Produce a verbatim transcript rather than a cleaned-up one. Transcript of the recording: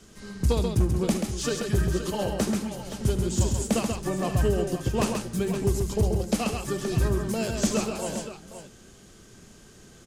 Thundering, shaking the concrete. Then the shit stopped when I pulled the plot. Neighbors called the cops and they heard mad shots.